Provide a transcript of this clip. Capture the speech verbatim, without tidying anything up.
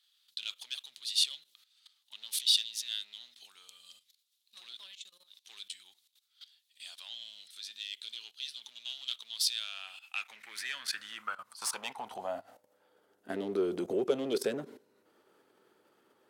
de la première composition, on a officialisé un nom pour le, pour, ouais, le, pour, le, duo. pour le duo. Et avant, on faisait des, que des reprises. Donc, au moment où on a commencé à, à composer, on s'est dit, bah, ça serait bien qu'on trouve un, un nom de, de groupe, un nom de scène.